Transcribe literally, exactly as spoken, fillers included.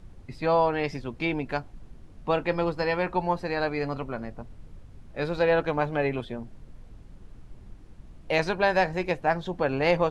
condiciones y su química, porque me gustaría ver cómo sería la vida en otro planeta. Eso sería lo que más me haría ilusión. Esos planetas así que están súper lejos.